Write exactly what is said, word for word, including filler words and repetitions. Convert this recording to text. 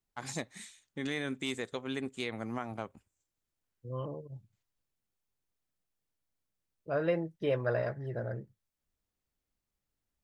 เล่นดนตรีเสร็จก็ไปเล่นเกมกันบ้างครับอ๋อแล้วเล่นเกมอะไรอ่ะพี่ตอนนั้น